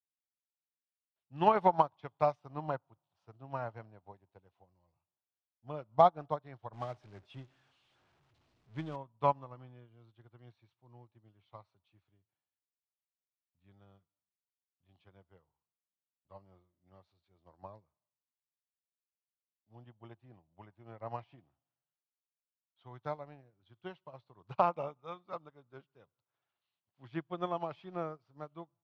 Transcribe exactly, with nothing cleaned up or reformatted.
Noi vom accepta să nu mai, put- să nu mai avem nevoie de telefonul ăla. Mă bag în toate informațiile, ci vine o doamnă la mine și zice că trebuie să-i spun ultimele șase cifre din, din C N P-ul. Doamne, nu să ziceți normală? Unde e buletinul? Buletinul era mașină. S-a uitat la mine, zice, tu ești pastorul? Da, da, da, înseamnă că deștept. Și până la mașină să-mi aduc